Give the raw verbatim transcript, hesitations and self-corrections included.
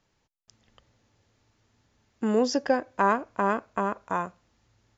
музыка а а а а